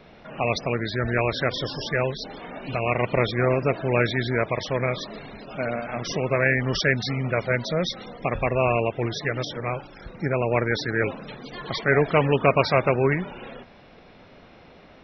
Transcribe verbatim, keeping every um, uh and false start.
a les televisions i a les xarxes socials de la repressió de col·legis i de persones eh, absolutament innocents i indefenses per part de la Policia Nacional i de la Guàrdia Civil. Espero que amb el que ha passat avui